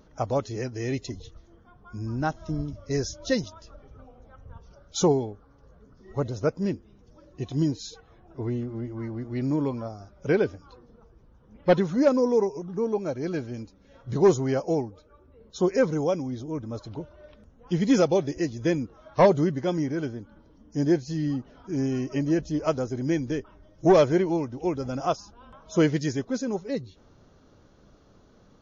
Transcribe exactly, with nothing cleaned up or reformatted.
about the heritage. Nothing has changed. So what does that mean? It means we, we, we, we're no longer relevant. But if we are no, lo- no longer relevant because we are old, so everyone who is old must go. If it is about the age, then how do we become irrelevant? And yet, uh, and yet others remain there who are very old, older than us. So if it is a question of age,